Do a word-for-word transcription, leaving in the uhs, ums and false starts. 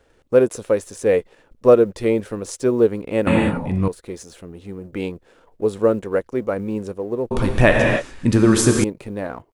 Let it suffice to say, blood obtained from a still-living animal, in most cases from a human being, was run directly by means of a little pipette into the recipient canal.